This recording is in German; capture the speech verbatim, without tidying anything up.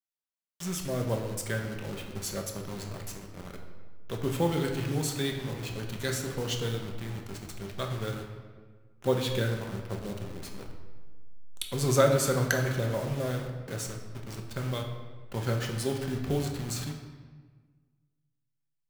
Dieses Mal wollen wir uns gerne mit euch über das Jahr zweitausendachtzehn unterhalten. Doch bevor wir richtig loslegen und ich euch die Gäste vorstelle, mit denen ich das jetzt gleich machen werde, wollte ich gerne noch ein paar Worte loswerden. Unsere Seite ist ja noch gar nicht lange online, erst seit Mitte September, doch wir haben schon so viel positives Feedback